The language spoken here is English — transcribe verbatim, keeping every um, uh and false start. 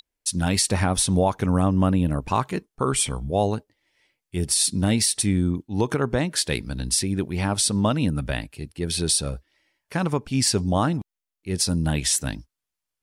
It's nice to have some walking around money in our pocket, purse, or wallet. It's nice to look at our bank statement and see that we have some money in the bank. It gives us a kind of a peace of mind. It's a nice thing.